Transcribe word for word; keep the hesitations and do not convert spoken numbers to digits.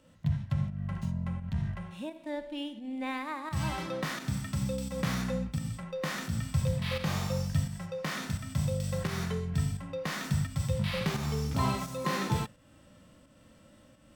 Hit the beat now.